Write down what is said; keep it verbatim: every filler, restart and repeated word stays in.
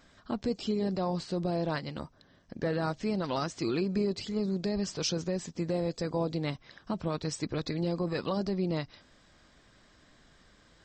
a pet hiljada osoba je ranjeno. Gaddafi je na vlasti u Libiji od hiljadu devetsto šezdeset devete. godine, a protesti protiv njegove vladavine